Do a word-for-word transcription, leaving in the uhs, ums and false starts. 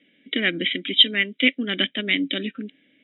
Sarebbe semplicemente un adattamento alle condizioni